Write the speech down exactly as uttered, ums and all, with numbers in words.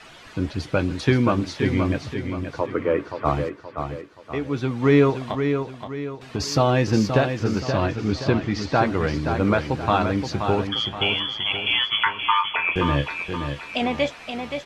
than to spend two months digging at the Coppergate site. It was a real, real, real. The size and depth of the site was simply staggering, with a metal piling supporting support in it. In it. In addition, in addition.